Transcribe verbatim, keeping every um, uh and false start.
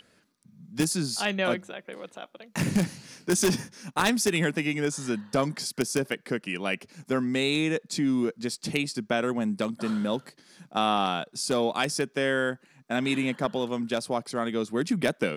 This is I know a, exactly what's happening. This is I'm sitting here thinking this is a Dunk specific cookie. Like they're made to just taste better when dunked in milk. Uh, so I sit there and I'm eating a couple of them. Jess walks around and goes, "Where'd you get those?"